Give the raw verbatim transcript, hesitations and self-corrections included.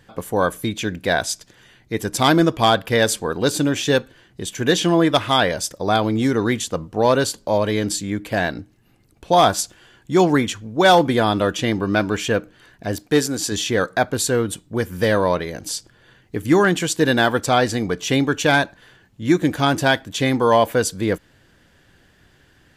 before our featured guest. It's a time in the podcast where listenership is traditionally the highest, allowing you to reach the broadest audience you can. Plus, you'll reach well beyond our chamber membership as businesses share episodes with their audience. If you're interested in advertising with Chamber Chat, you can contact the Chamber office via